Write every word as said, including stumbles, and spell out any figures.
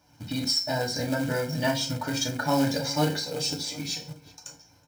He competes as a member of the National Christian College Athletic Association.